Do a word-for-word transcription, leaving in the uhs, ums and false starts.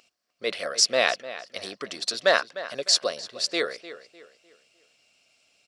made Harris mad, and he produced his map and explained his theory.